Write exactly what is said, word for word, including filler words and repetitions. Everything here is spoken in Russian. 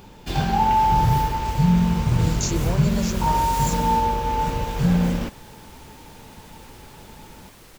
Чего не нажимается?